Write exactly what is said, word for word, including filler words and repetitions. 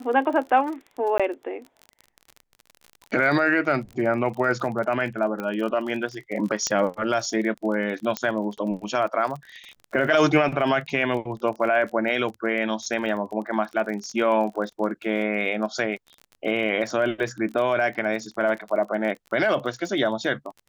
fue una cosa tan fuerte. Créeme que te entiendo pues completamente, la verdad. Yo también desde que empecé a ver la serie, pues, no sé, me gustó mucho la trama. Creo que la última trama que me gustó fue la de Penélope, no sé, me llamó como que más la atención, pues porque, no sé, eh, eso de la escritora, que nadie se esperaba que fuera Penélope, es que se llama, ¿cierto?